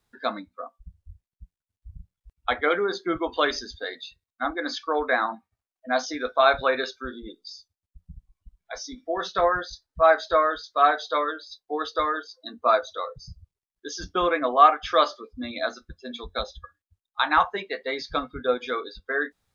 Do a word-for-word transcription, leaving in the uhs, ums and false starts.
coming from. I go to his Google Places page, and I'm going to scroll down, and I see the five latest reviews. I see four stars, five stars, five stars, four stars, and five stars. This is building a lot of trust with me as a potential customer. I now think that Dave's Kung Fu Dojo is a very